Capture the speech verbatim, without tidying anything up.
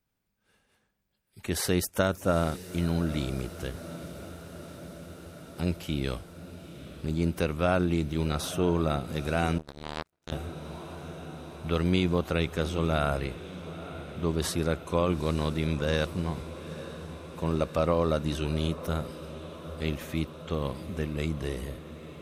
che sei stata in un limite. Anch'io, negli intervalli di una sola e grande dormivo tra i casolari, dove si raccolgono d'inverno con la parola disunita e il fitto delle idee.